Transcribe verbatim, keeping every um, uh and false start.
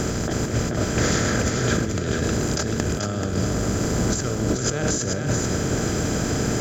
Um, so with that said,